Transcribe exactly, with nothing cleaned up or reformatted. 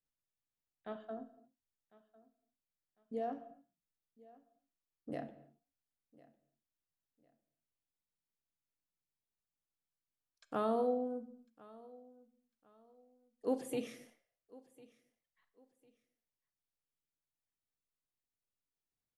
Ajá, ya, ya, au, upsi,